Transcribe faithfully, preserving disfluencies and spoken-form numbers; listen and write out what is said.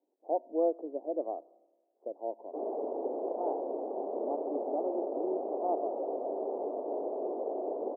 Hot work is ahead of us, said Håkon. Besides, we must use none of this news to harbour.